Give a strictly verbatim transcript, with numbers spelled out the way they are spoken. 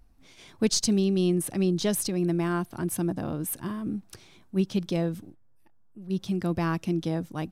which to me means, I mean, just doing the math on some of those, um, we could give, we can go back and give like